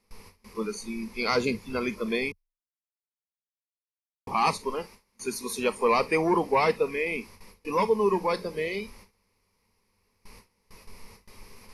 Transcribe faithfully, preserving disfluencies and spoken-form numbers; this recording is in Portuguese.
coisa assim. Tem a Argentina ali também. Churrasco, né? Não sei se você já foi lá. Tem o Uruguai também. E logo no Uruguai também